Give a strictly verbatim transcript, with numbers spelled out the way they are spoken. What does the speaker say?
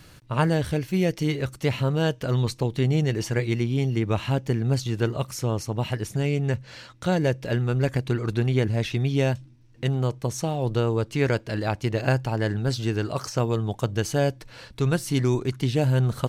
على خلفية اقتحامات المستوطنين الإسرائيليين لباحات المسجد الأقصى صباح الاثنين، قالت المملكة الأردنية الهاشمية إن تصاعد وتيرة الاعتداءات على المسجد الأقصى والمقدسات تمثل اتجاها خطيرا